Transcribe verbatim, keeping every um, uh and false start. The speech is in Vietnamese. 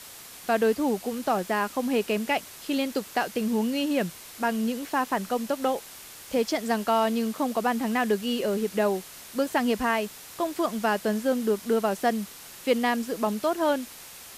Và đối thủ cũng tỏ ra không hề kém cạnh khi liên tục tạo tình huống nguy hiểm bằng những pha phản công tốc độ. Thế trận giằng co nhưng không có bàn thắng nào được ghi ở hiệp đầu. Bước sang hiệp hai, Công Phượng và Tuấn Dương được đưa vào sân. Việt Nam giữ bóng tốt hơn.